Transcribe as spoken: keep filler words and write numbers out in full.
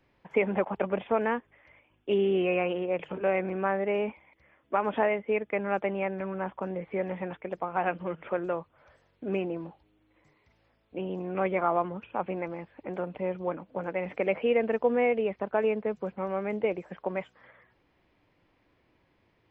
de cuatro personas y el sueldo de mi madre, vamos a decir que no la tenían en unas condiciones en las que le pagaran un sueldo mínimo y no llegábamos a fin de mes. Entonces, bueno, cuando tienes que elegir entre comer y estar caliente, pues normalmente eliges comer.